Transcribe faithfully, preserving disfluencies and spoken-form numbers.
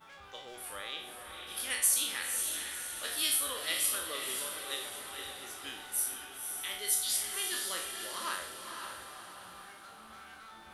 The whole frame? You can't see Happy. But he has little X-Men logos on in, in his boots. And it's just kind of like, why?